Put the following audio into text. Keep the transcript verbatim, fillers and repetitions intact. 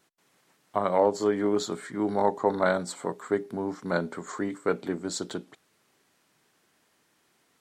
I also use a few more commands for quick movement to frequently visited people.